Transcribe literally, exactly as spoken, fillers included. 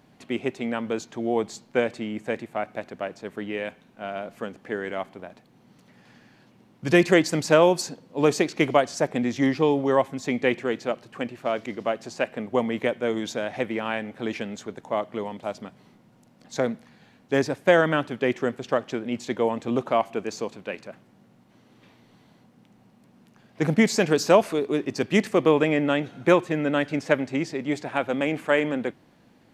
to be hitting numbers towards thirty, thirty-five petabytes every year uh, for the period after that. The data rates themselves, although six gigabytes a second is usual, we're often seeing data rates up to twenty-five gigabytes a second when we get those uh, heavy ion collisions with the quark gluon plasma. So there's a fair amount of data infrastructure that needs to go on to look after this sort of data. The computer center itself, it's a beautiful building in built in the nineteen seventies. It used to have a mainframe and a